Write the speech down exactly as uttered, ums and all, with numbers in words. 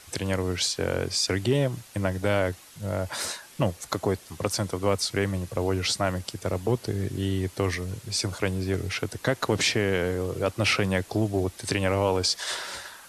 тренируешься с Сергеем, иногда э, ну, в какой-то там, процентов двадцать времени проводишь с нами какие-то работы и тоже синхронизируешь это. Как вообще отношение к клубу? Вот ты тренировалась